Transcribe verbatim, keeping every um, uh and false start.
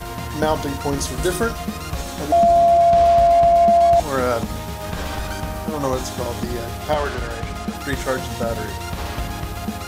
mounting points were different. Or uh, I don't know what it's called, the uh, power generation, recharge the battery.